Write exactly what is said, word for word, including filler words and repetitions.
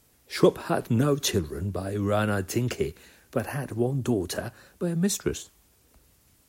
Schwab had no children by Rana Dinky, but had one daughter by a mistress.